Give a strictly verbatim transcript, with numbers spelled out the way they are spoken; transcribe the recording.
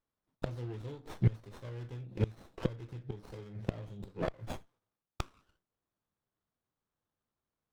As a result, Mister Sheridan is credited with saving thousands of lives.